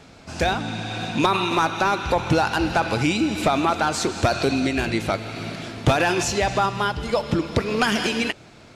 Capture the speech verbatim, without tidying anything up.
Mamata qabla antabhi famata subatun minanifak. Barang siapa mati kok belum pernah ingin